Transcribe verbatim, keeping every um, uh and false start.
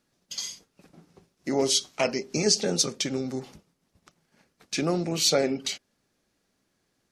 It was at the instance of Tinubu. Tinubu sent